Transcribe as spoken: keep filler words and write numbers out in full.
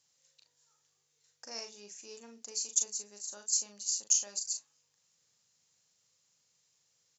керри фильм тысяча девятьсот семьдесят шесть